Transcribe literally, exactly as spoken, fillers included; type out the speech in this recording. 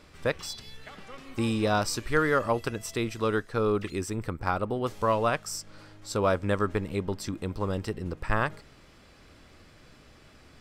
fixed. The uh, Superior Alternate Stage Loader code is incompatible with Brawl X, so I've never been able to implement it in the pack.